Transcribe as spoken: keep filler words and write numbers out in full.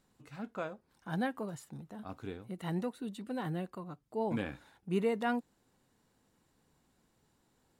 그렇게 할까요? 안 할 것 같습니다. 아, 그래요? 단독 소집은 안 할 것 같고 네. 미래당